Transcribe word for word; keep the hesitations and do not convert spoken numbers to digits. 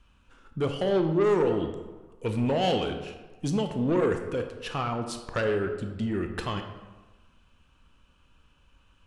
The whole world of knowledge is not worth that child's prayer to dear kind.